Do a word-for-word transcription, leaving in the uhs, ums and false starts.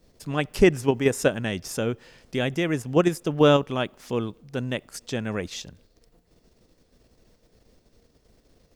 my kids will be a certain age. So the idea is, what is the world like for the next generation?